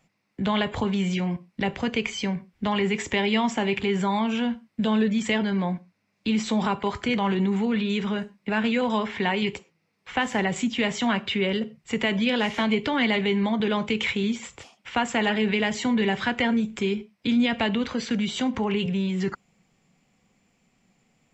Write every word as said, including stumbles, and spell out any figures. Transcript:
dans la provision, la protection, dans les expériences avec les anges, dans le discernement. Ils sont rapportés dans le nouveau livre, Warrior of Light. Face à la situation actuelle, c'est-à-dire la fin des temps et l'avènement de l'Antéchrist, face à la révélation de la fraternité, il n'y a pas d'autre solution pour l'Église.